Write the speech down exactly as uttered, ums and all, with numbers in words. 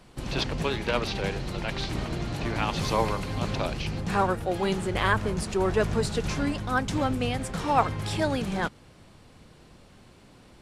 Just completely devastated. The next few houses over untouched. Powerful winds in Athens, Georgia pushed a tree onto a man's car, killing him.